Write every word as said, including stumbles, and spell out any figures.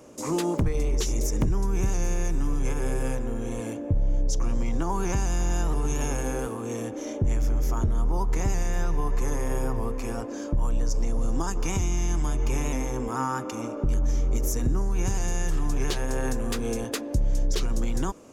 Groupies, it's a new year, new year, new year. Screaming, oh yeah, oh yeah, oh yeah. Even find a bouquet, bouquet, bouquet. Always live with my game, my game, my game. Yeah. It's a new year, new year, new year. Screaming, oh.